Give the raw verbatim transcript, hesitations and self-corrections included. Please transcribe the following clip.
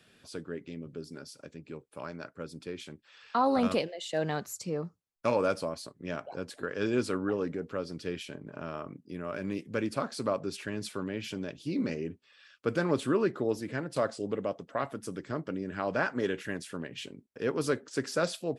It's a great game of business. I think you'll find that presentation. I'll link um, it in the show notes too. Oh, that's awesome. Yeah, yeah, that's great. It is a really good presentation. Um, you know, and he, but he talks about this transformation that he made. But then what's really cool is he kind of talks a little bit about the profits of the company and how that made a transformation. It was a successful